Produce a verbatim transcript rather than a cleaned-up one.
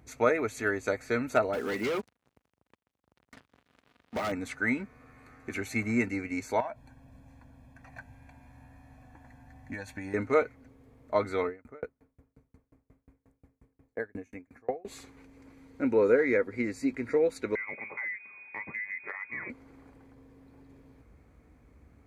display with Sirius X M satellite radio. Behind the screen is your C D and D V D slot. U S B input, auxiliary input, air conditioning controls, and below there you have your heated seat control, stability.